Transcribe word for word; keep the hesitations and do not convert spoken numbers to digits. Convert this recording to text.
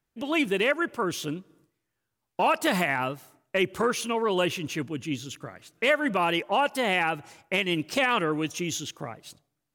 believe that every person ought to have a personal relationship with Jesus Christ. Everybody ought to have an encounter with Jesus Christ.